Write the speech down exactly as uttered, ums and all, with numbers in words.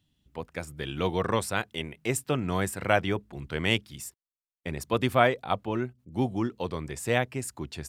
Podcast del Logo Rosa en esto no es radio punto m x, en Spotify, Apple, Google o donde sea que escuches